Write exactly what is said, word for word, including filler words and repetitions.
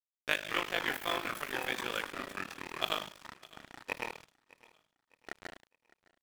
That you don't have your phone in front of your face, you're like, uh-huh.